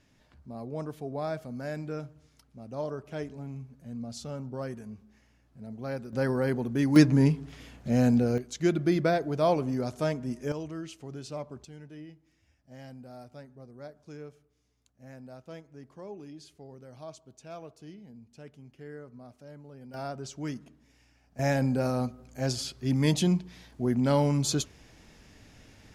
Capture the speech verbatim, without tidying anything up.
my wonderful wife, Amanda, my daughter, Caitlin, and my son, Braden. And I'm glad that they were able to be with me. And uh, it's good to be back with all of you. I thank the elders for this opportunity. And I thank Brother Ratcliffe. And I thank the Crowleys for their hospitality and taking care of my family and I this week. And uh, as he mentioned, we've known Sister